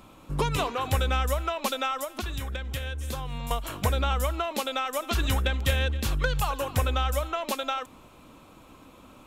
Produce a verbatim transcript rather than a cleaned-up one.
Come now, no money nah run, no money nah run for the youth them get some. Money nah run, no money nah run for the youth them get. Me ball out, money nah run, no money nah.